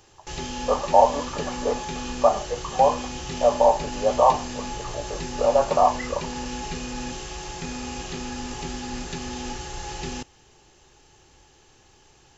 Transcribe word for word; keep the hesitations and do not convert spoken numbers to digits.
Das Adelsgeschlecht van Egmond erwarb Werda und erhob es zu einer Grafschaft.